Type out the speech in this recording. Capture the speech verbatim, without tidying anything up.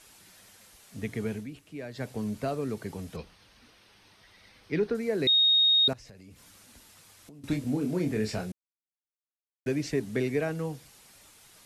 de que Berbisky haya contado lo que contó. El otro día leí a Lázari un tuit muy, muy interesante. Le dice: Belgrano